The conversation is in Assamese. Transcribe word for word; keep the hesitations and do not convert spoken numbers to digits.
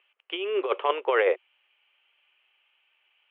কিং গঠন কৰে।